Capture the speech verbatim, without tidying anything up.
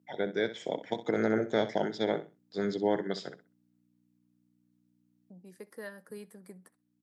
الحاجات ديّة، فبافكّر إن أنا ممكن أطلع مثلًا زنزبار مثلًا. دي فكرة creative جدًا.